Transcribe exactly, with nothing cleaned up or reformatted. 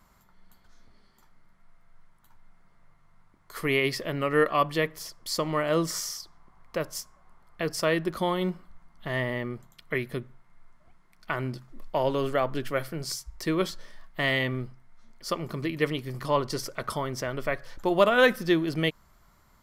create another object somewhere else that's outside the coin, um, or you could, and all those objects reference to it, um, something completely different. You can call it just a coin sound effect. But what I like to do is make